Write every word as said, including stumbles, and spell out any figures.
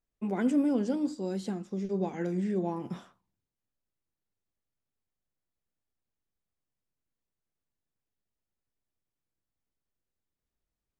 完全没有任何想出去玩儿的欲望啊。